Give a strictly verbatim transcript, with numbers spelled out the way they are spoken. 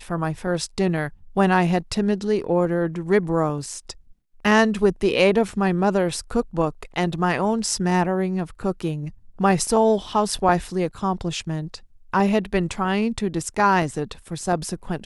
for my first dinner when I had timidly ordered rib roast. And with the aid of my mother's cookbook and my own smattering of cooking, my sole housewifely accomplishment, I had been trying to disguise it for subsequent